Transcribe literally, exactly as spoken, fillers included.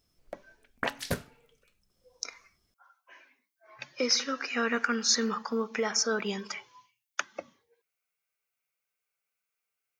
Es lo que ahora conocemos como Plaza de Oriente.